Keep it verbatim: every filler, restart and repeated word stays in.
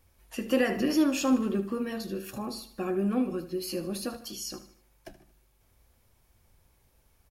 C'était la deuxième chambre de commerce de France par le nombre de ses ressortissants.